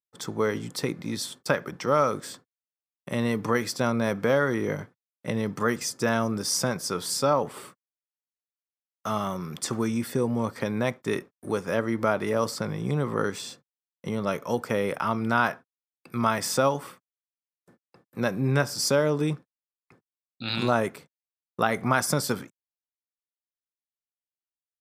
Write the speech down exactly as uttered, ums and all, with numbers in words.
to where you take these type of drugs and it breaks down that barrier and it breaks down the sense of self um, to where you feel more connected with everybody else in the universe. And you're like, okay, I'm not myself, not necessarily. Mm-hmm. Like, like my sense of